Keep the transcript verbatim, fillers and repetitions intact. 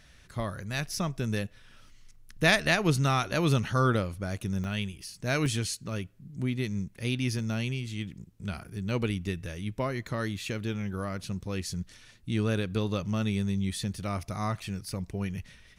car. And that's something that that that was not that was unheard of back in the nineties. That was just like we didn't eighties and nineties. You no nobody did that. You bought your car, you shoved it in a garage someplace, and you let it build up money, and then you sent it off to auction at some point.